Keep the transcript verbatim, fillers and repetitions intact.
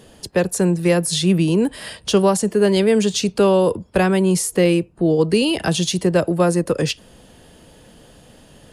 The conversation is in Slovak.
percent viac živín, čo vlastne teda neviem, že či to pramení z tej pôdy a že či teda u vás je to ešte